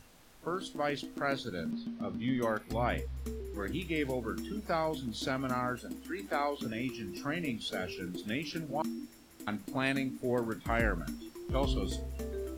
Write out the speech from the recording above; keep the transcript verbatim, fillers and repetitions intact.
first vice president of New York Life, where he gave over two thousand seminars and three thousand agent training sessions nationwide on planning for retirement. Tosos.